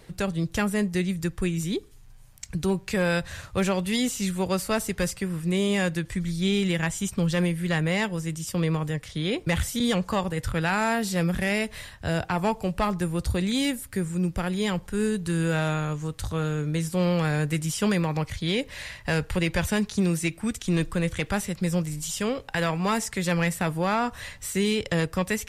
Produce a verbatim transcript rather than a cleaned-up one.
auteur d'une quinzaine de livres de poésie. Donc euh, aujourd'hui, si je vous reçois, c'est parce que vous venez de publier « Les racistes n'ont jamais vu la mer » aux éditions Mémoire d'un crié. Merci encore d'être là. J'aimerais, euh, avant qu'on parle de votre livre, que vous nous parliez un peu de euh, votre maison euh, d'édition Mémoire d'un crié, euh, pour les personnes qui nous écoutent, qui ne connaîtraient pas cette maison d'édition. Alors moi, ce que j'aimerais savoir, c'est euh, quand est-ce